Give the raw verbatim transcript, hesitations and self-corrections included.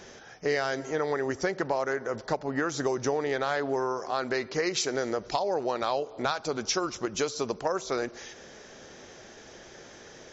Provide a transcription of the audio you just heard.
And, you know, when we think about it, a couple of years ago, Joni and I were on vacation and the power went out, not to the church, but just to the parsonage.